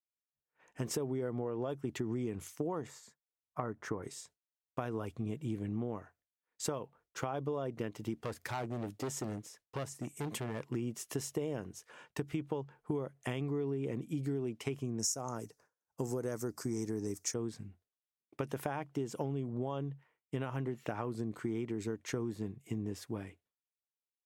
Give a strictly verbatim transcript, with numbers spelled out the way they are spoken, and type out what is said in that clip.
And so we are more likely to reinforce our choice by liking it even more. So tribal identity plus cognitive dissonance plus the internet leads to stands, to people who are angrily and eagerly taking the side of whatever creator they've chosen. But the fact is, only one in a hundred thousand creators are chosen in this way.